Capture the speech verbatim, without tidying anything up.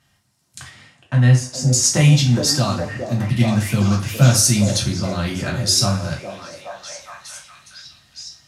And there's some staging that's done in the beginning of the film with the first scene between Lanai and his son there.